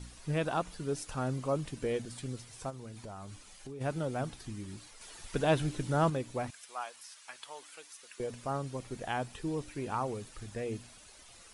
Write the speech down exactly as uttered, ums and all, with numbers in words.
We had up to this time gone to bed as soon as the sun went down, for we had no lamp to use, but as we could now make wax lights, I told Fritz that we had found what would add two or three hours per day.